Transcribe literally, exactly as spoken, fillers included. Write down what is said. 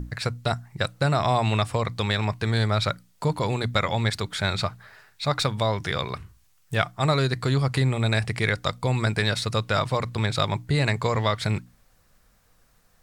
Ja tänä aamuna Fortum ilmoitti myymänsä koko Uniper-omistuksensa Saksan valtiolle. Ja analyytikko Juha Kinnunen ehti kirjoittaa kommentin, jossa toteaa Fortumin saavan pienen korvauksen